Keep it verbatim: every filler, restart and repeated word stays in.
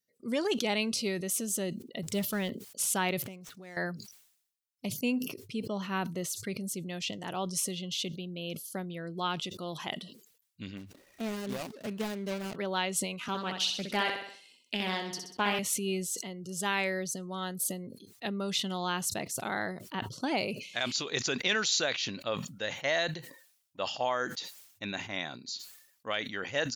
really getting to, this is a, a different side of things where I think people have this preconceived notion that all decisions should be made from your logical head. Mm-hmm. And yep. again, they're not realizing how, how much the gut and biases and desires and wants and emotional aspects are at play. Absolutely. It's an intersection of the head, the heart, and the hands, right? Your head's